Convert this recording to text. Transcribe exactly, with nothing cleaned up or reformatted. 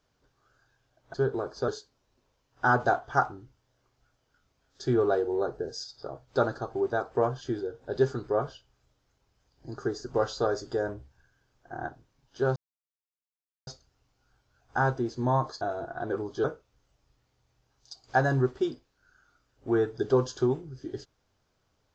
to it like so. Just add that pattern to your label like this. So I've done a couple with that brush. Use a, a different brush. Increase the brush size again, and just add these marks, uh, and it'll just. And then repeat with the dodge tool. If you, if